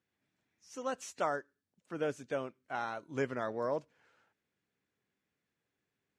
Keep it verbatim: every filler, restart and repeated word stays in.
So let's start, for those that don't uh, live in our world.